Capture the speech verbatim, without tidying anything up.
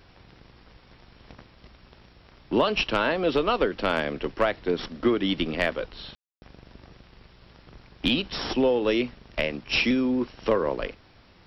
Lunchtime is another time to practice good eating habits. Eat slowly and chew thoroughly.